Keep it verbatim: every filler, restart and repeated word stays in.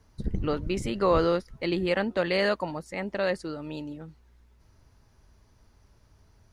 Los visigodos eligieron Toledo como centro de su dominio.